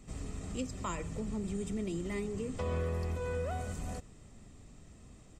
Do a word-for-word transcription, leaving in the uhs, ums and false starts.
इस पार्ट को हम यूज में नहीं लाएंगे।